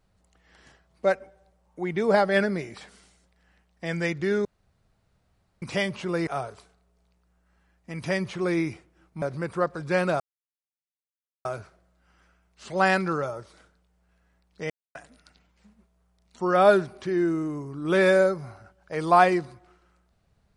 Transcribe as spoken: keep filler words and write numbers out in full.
But we do have enemies, and they do intentionally us, intentionally misrepresent us, slander us. And for us to live a life